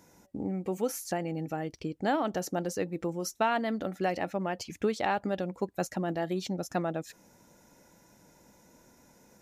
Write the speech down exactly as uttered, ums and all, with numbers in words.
ein Bewusstsein in den Wald geht, ne? Und dass man das irgendwie bewusst wahrnimmt und vielleicht einfach mal tief durchatmet und guckt, was kann man da riechen, was kann man da